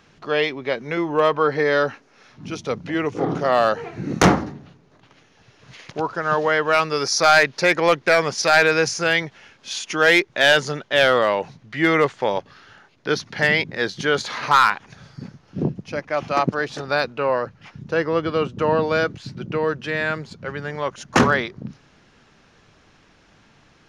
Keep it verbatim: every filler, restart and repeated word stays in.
Great, we got new rubber here. Just a beautiful car. Working our way around to the side. Take a look down the side of this thing. Straight as an arrow. Beautiful. This paint is just hot. Check out the operation of that door. Take a look at those door lips, the door jambs. Everything looks great.